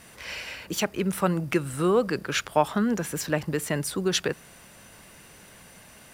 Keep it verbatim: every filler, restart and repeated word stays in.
Ich habe eben von Gewürge gesprochen. Das ist vielleicht ein bisschen zugespitzt.